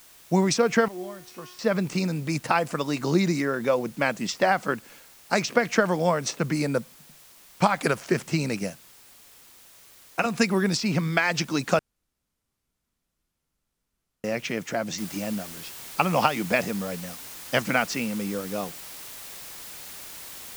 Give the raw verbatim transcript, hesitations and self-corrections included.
When we saw Trevor Lawrence throw seventeen and be tied for the league lead a year ago with Matthew Stafford, I expect Trevor Lawrence to be in the pocket of fifteen again. I don't think we're going to see him magically cut. They actually have Travis Etienne numbers. I don't know how you bet him right now after not seeing him a year ago.